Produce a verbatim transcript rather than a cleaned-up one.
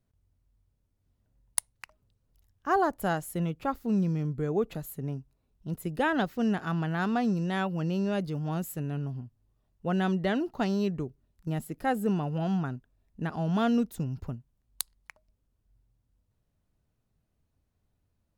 Alata senetwafo nyimembrɛ wotwa sene. Nti Ghanafo na amanama nyinaa wɔn enyi agye wɔn sene no ho. Wɔnam dan kwan yi do nya sikadze ma wɔn man na ɔman no tu mpon.